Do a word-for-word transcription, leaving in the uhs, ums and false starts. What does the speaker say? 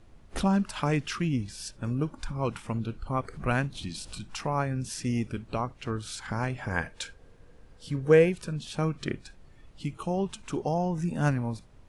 climbed high trees and looked out from the top branches to try and see the doctor's high hat. He waved and shouted. He called to all the animals